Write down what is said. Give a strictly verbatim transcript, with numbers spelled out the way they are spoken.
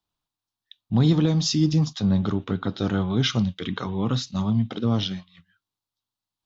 Мы являемся единственной группой, которая вышла на переговоры с новыми предложениями.